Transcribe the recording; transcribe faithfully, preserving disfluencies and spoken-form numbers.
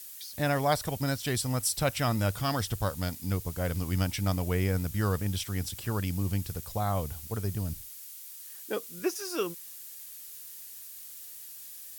And our last couple of minutes, Jason, let's touch on the Commerce Department notebook item that we mentioned on the way in, the Bureau of Industry and Security moving to the cloud. What are they doing? No, this is a